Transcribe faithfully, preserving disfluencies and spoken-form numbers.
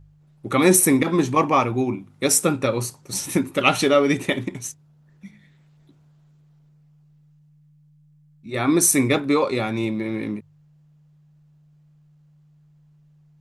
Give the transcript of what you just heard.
وكمان السنجاب مش باربع رجول يا اسطى، انت اسكت انت ما تلعبش اللعبه دي تاني يا اسطى. يا عم السنجاب بيق يعني م... م...